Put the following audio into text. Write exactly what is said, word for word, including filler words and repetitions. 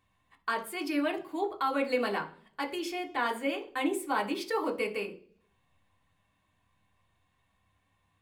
आजचे जेवण खूप आवडले मला. अतिशय ताजे आणि स्वादिष्ट होते ते.